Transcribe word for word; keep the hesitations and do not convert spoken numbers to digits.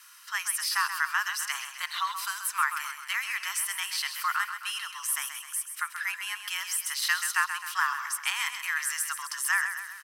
Place a shop for Mother's Day, then Whole Foods Market. They're your destination for unbeatable savings, from premium gifts to show-stopping flowers and irresistible dessert.